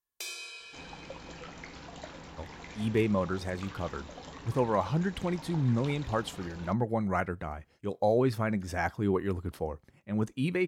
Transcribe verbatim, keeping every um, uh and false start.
Well, eBay Motors has you covered. With over one hundred twenty-two million parts for your number one ride or die, you'll always find exactly what you're looking for. And with eBay